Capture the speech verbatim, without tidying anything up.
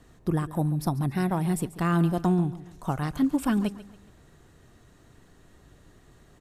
ตุลาคมสองพันห้าร้อยห้าสิบเก้านี่ก็ต้องขอลาท่านผู้ฟังไป